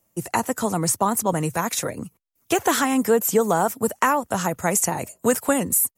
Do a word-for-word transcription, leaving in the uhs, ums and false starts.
with ethical and responsible manufacturing. Get the high-end goods you'll love without the high price tag with Quince.